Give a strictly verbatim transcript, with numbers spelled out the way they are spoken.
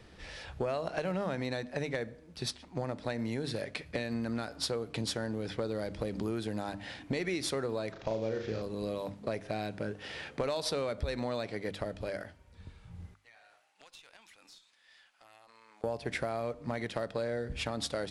Well, I don't know. I mean, I, I think I just want to play music, and I'm not so concerned with whether I play blues or not. Maybe sort of like Paul Butterfield, a little like that, but but also I play more like a guitar player. Yeah. What's your influence? Um, Walter Trout, my guitar player, Sean Starsky.